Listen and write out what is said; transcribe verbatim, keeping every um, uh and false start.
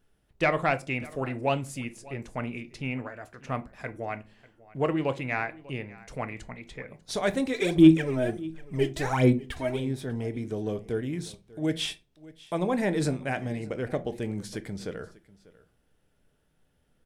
Democrats gained forty-one seats in twenty eighteen, right after Trump had won. What are we looking at in twenty twenty-two? So I think it would be in the mid to high twenties or maybe the low thirties, which on the one hand isn't that many, but there are a couple things to consider.